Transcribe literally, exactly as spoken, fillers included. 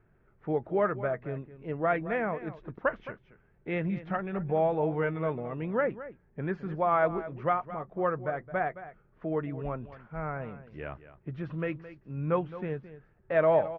for a quarterback, and, and right now it's the pressure. And he's turning the ball over at an alarming rate. And this is why I wouldn't drop my quarterback back forty-one times. Yeah. It just makes no sense at all.